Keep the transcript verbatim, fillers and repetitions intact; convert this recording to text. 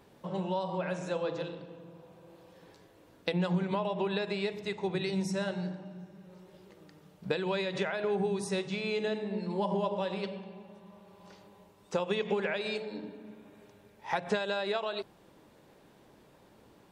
الله عز وجل إنه المرض الذي يفتك بالإنسان بل ويجعله سجينا وهو طليق، تضيق العين حتى لا يرى